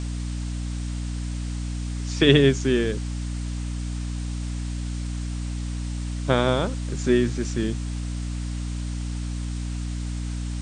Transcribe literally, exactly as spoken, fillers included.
Sí, sí. Ajá. Sí, sí, sí.